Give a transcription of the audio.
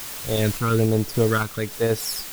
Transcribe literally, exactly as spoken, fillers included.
and throw them into a rack like this.